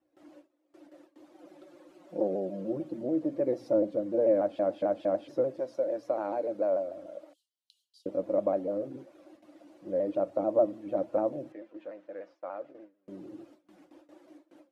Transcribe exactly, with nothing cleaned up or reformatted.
Oh, muito, muito interessante, André. Acho, acho, acho, acho interessante essa, essa área da que você está trabalhando, né? Já estava já tava um tempo já interessado em,